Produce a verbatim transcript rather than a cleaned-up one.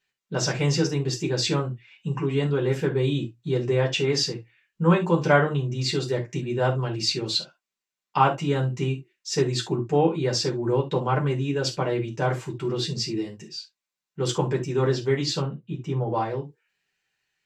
Las agencias de investigación, incluyendo el F B I y el D H S, no encontraron indicios de actividad maliciosa. A T and T se disculpó y aseguró tomar medidas para evitar futuros incidentes. Los competidores Verizon y T-Mobile